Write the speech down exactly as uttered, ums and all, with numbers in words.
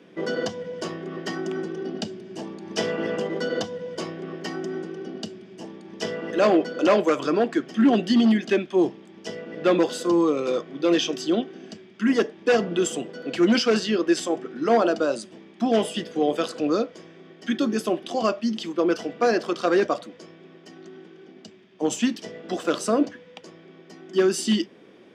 Là on, là, on voit vraiment que plus on diminue le tempo d'un morceau euh, ou d'un échantillon, plus il y a de perte de son. Donc il vaut mieux choisir des samples lents à la base pour ensuite pouvoir en faire ce qu'on veut, plutôt que des samples trop rapides qui ne vous permettront pas d'être travaillés partout. Ensuite, pour faire simple, il y a aussi